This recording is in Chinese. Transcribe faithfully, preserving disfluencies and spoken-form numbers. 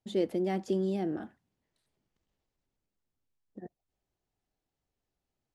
就是也增加经验嘛。